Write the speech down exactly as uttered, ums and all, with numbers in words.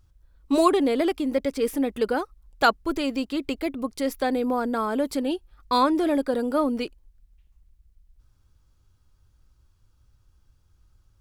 మూడు నెలల కిందట చేసినట్లుగా తప్పు తేదీకి టికెట్ బుక్ చేస్తానేమో అన్న ఆలోచనే ఆందోళనకరంగా ఉంది.